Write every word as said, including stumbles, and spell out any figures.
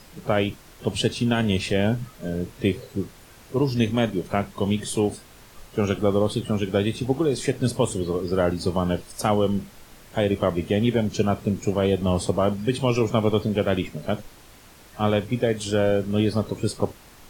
tutaj to przecinanie się tych różnych mediów, tak, komiksów, książek dla dorosłych, książek dla dzieci, w ogóle jest w świetny sposób zrealizowane w całym High Republic. Ja nie wiem, czy nad tym czuwa jedna osoba, być może już nawet o tym gadaliśmy, tak? Ale widać, że no jest na to wszystko